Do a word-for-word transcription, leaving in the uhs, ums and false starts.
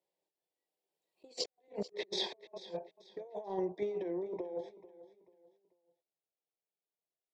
He studied with his father, Johann Peter Rudolph.